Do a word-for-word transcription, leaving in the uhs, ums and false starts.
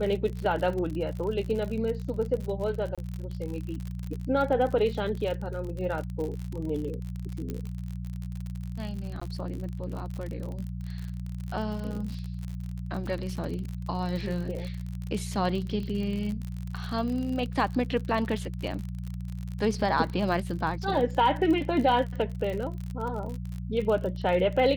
मैंने कुछ ज़्यादा बोल दिया तो, लेकिन अभी मैं सुबह से बहुत ज़्यादा गुस्से में थी। इतना ज़्यादा परेशान किया था ना मुझे रात को मुन्ने ने, इसीलिए। नहीं नहीं, आप सॉरी मत बोलो, आप बड़े हो। I am really sorry. और ठीक है। इस सॉरी के लिए हम एक साथ में ट्रिप प्लान कर सकते हैं, तो इस बार आप भी हमारे साथ बाहर हाँ, चलो। साथ में तो जा सकते हैं ना। हाँ, ये बहुत अच्छा आइडिया। पहले